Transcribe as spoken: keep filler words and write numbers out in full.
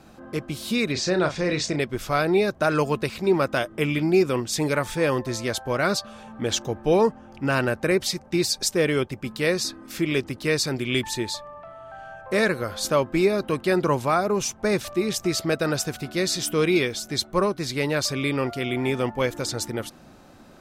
επιχείρησε να φέρει στην επιφάνεια τα λογοτεχνήματα Ελληνίδων συγγραφέων της Διασποράς με σκοπό να ανατρέψει τις στερεοτυπικές φιλετικές αντιλήψεις. Έργα στα οποία το κέντρο βάρους πέφτει στις μεταναστευτικές ιστορίες της πρώτης γενιάς Ελλήνων και Ελληνίδων που έφτασαν στην Αυστραλία.